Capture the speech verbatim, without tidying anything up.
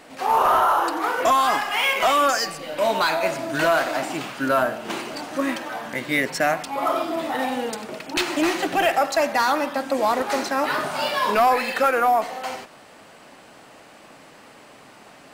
Oh! Oh! It's... Oh my... It's blood. I see blood. Where? Right here, top. You need to put it upside down like that the water comes out? No, you cut it off.